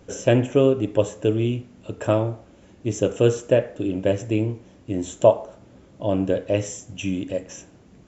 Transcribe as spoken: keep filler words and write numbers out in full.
A central depository account is a first step to investing in stock on the S G X.